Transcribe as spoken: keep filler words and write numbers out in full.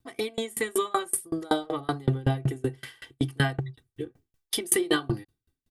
En iyi sezon aslında falan diye böyle herkese ikna etmek istiyor. Kimse inanmıyor.